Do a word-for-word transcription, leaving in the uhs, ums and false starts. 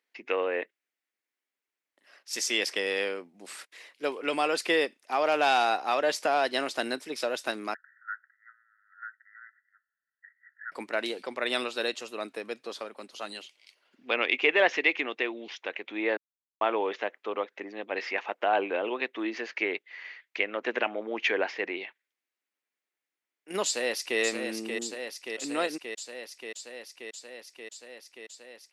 y todo de... Sí, sí, es que uf. Lo, lo malo es que ahora la ahora está ya no está en Netflix, ahora está en Max. Compraría, comprarían los derechos durante vetos a ver cuántos años. Bueno, ¿y qué es de la serie que no te gusta? Que tú digas, malo, este actor o actriz me parecía fatal, algo que tú dices que, que no te tramó mucho de la serie. No sé, es que es que es que es que no es que es que es que es que es que es que es que es que